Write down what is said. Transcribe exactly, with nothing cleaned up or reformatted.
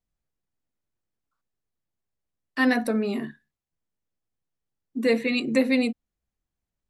Anatomía. Defini- definitivamente.